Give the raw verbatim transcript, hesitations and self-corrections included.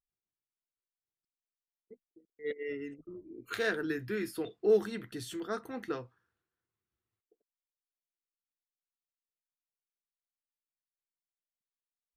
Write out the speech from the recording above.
Et frère, les deux, ils sont horribles. Qu'est-ce que tu me racontes là?